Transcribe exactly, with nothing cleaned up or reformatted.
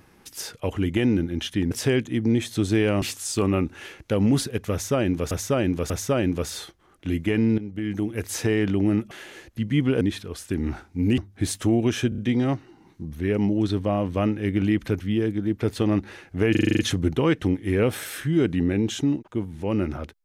Auch Legenden entstehen. Es zählt eben nicht so sehr nichts, sondern da muss etwas sein, was das sein, was das sein, was Legendenbildung, Erzählungen. Die Bibel nicht aus dem nicht historische Dinge, wer Mose war, wann er gelebt hat, wie er gelebt hat, sondern welche Bedeutung er für die Menschen gewonnen hat.